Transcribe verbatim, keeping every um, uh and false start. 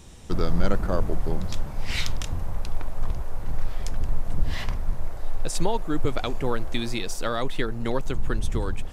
for the metacarpal bones. A small group of outdoor enthusiasts are out here north of Prince George